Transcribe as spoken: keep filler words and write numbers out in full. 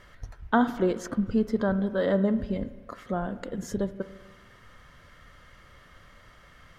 Athletes competed under the Olympic flag instead of the